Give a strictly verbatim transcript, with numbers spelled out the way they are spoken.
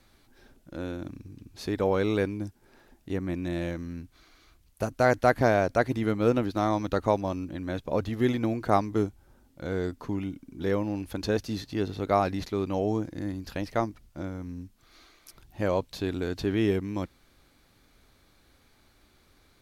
øh, set over alle landene, jamen øh, der, der, der, kan, der kan de være med, når vi snakker om, at der kommer en, en masse, og de vil i nogle kampe øh, kunne lave nogle fantastiske, de har så sågar lige slået Norge øh, i en træningskamp øh, herop til, øh, til V M, og